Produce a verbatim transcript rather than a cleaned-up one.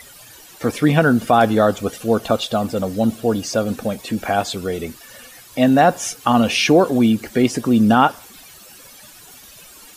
for three hundred five yards with four touchdowns and a one forty-seven point two passer rating. And that's on a short week, basically not